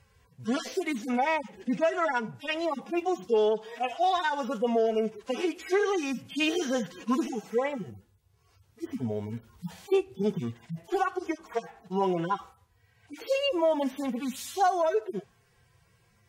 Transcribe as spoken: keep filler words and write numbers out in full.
Blessed is the man who goes around banging on people's doors at all hours of the morning, for he truly is Jesus' little friend. This Mormon, keep thinking, put up with your crap long enough. You see, Mormons seem to be so open.